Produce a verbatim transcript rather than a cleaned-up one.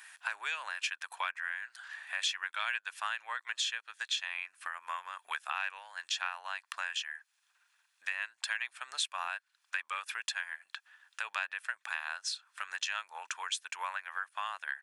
I will, answered the quadroon, as she regarded the fine workmanship of the chain for a moment with idle and childlike pleasure. Then, turning from the spot, they both returned, though by different paths, from the jungle towards the dwelling of her father.